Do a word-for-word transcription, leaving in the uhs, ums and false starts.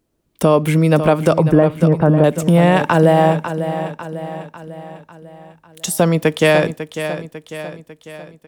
To brzmi naprawdę obleśnie, tandetnie, ale, ale, ale, ale, ale, czasami takie, czasami takie,